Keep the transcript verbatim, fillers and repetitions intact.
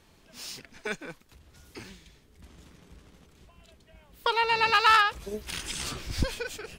Fa la la la la la.